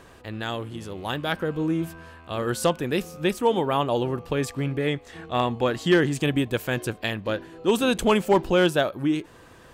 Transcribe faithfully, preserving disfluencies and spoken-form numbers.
and now he's a linebacker, I believe, uh, or something. They they throw him around all over the place, Green Bay. Um, but here he's going to be a defensive end. But those are the twenty-four players that we